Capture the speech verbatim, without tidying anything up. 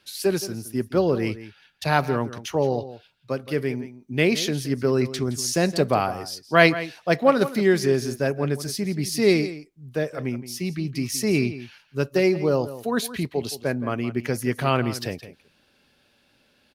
citizens the ability to have their own control, but giving nations the ability to incentivize, right? Like one of the fears is, is that when it's a C D B C, that I mean, C B D C, that they will force people to spend money because the economy is tanking.